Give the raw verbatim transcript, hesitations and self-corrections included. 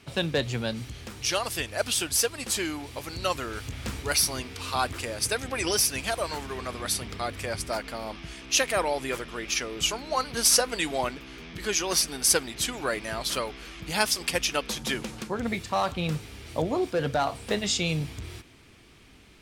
Jonathan Benjamin. Jonathan, episode seventy-two of Another Wrestling Podcast. Everybody listening, head on over to another wrestling podcast dot com. Check out all the other great shows from one to seventy-one, because you're listening to seventy-two right now, so you have some catching up to do. We're going to be talking a little bit about finishing